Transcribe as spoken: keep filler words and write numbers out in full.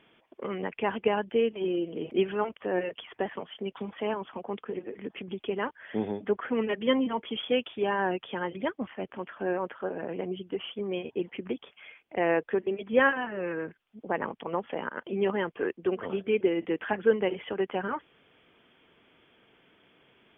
On n'a qu'à regarder les, les, les ventes euh, qui se passent en ciné-concert, on se rend compte que le, le public est là. Mmh. Donc on a bien identifié qu'il y a, qu'il y a un lien en fait entre, entre la musique de film et, et le public, euh, que les médias euh, voilà, ont tendance à ignorer un peu. Donc ouais. l'idée de, de Trackzone d'aller sur le terrain,